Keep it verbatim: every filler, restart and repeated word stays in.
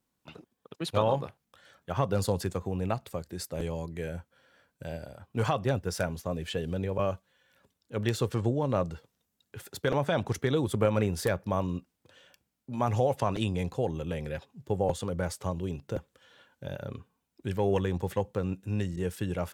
Det blir spännande. Ja, jag hade en sån situation i natt faktiskt där jag... Eh, nu hade jag inte sämstan i och för sig, men jag var... Jag blev så förvånad. Spelar man femkortsspel så börjar man inse att man... Man har fan ingen koll längre på vad som är bäst hand och inte. Eh, vi var all in på floppen nio fyra